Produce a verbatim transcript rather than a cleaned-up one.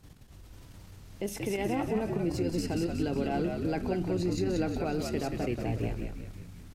Es crearà una comissió de salut laboral, la composició de la qual serà paritària.